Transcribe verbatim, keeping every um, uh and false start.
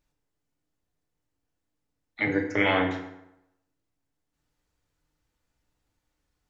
Exactement, ouais.